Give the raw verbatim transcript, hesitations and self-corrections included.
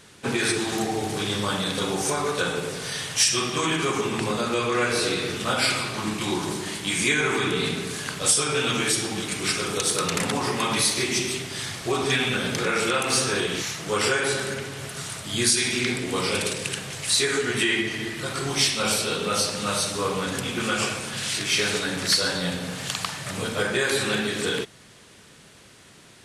Без глубокого понимания того факта, что только в многообразии наших культур и верований, особенно в Республике Башкортостан, мы можем обеспечить подлинное гражданское, уважать языки, уважать всех людей, как и учит нас, нас, нас главная книга, наше Священное Писание. Мы обязаны это